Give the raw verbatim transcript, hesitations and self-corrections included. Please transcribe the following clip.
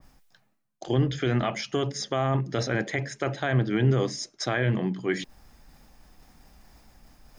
Grund für den Absturz war, dass eine Textdatei mit Windows Zeilenumbrüchen